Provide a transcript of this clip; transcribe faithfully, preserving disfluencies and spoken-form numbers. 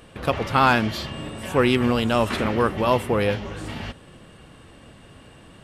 a couple times before you even really know if it's going to work well for you.